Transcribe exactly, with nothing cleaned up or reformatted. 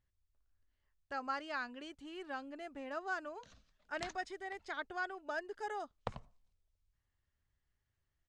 તમારી આંગળીથી રંગને ભેળવવાનું અને પછી તેને ચાટવાનું બંધ કરો.